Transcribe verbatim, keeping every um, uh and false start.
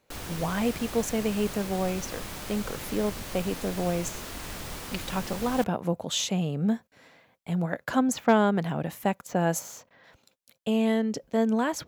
why people say they hate their voice or think or feel that they hate their voice. We've talked a lot about vocal shame and where it comes from and how it affects us. And then last